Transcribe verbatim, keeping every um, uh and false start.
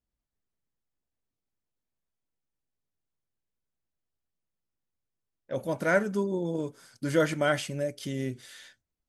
É o contrário do, do George Martin, né? Que